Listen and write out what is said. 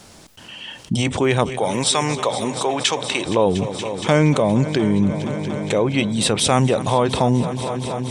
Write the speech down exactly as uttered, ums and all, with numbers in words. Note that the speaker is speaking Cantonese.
以配合廣深港高速鐵路香港段九月二十三日開通